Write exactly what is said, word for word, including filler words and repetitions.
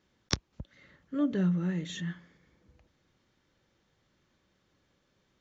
ну давай же